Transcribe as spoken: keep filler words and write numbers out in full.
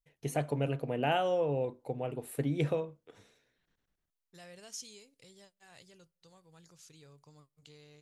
Quizás comerla como helado o como algo frío. La verdad sí, ¿eh? Ella, ella lo toma como algo frío, como que